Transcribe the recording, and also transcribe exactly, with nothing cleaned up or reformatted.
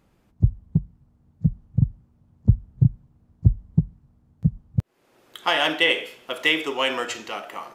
Hi, I'm Dave of Dave the Wine Merchant dot com.